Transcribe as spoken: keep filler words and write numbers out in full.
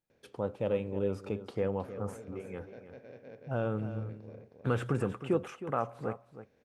explicar que era em inglês o que é que é uma francesinha. Ahm, mas, por exemplo, que outros pratos é